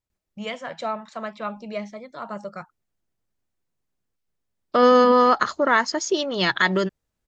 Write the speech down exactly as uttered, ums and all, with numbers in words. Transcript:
Dia sa- cuam- sama cuanki biasanya tuh apa tuh Kak? Eh, aku rasa sih ini ya adon